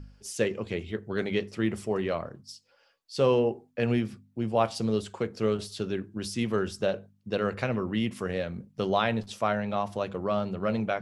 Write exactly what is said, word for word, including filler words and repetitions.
say, okay, here we're going to get three to four yards. So, and we've we've watched some of those quick throws to the receivers that that are kind of a read for him. The line is firing off like a run. The running back